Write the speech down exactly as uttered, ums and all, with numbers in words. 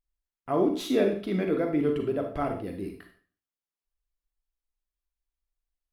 auchiel kimedo gabiriyo to bedo apar gi adek.